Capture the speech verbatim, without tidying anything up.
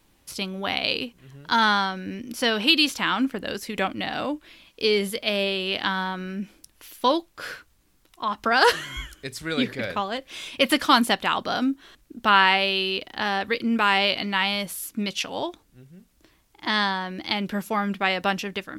way. Mm-hmm. Um, so Hadestown, for those who don't know, is a um, folk opera. It's really you good. You could call it. It's a concept album by uh, written by Anais Mitchell, mm-hmm. um, and performed by a bunch of different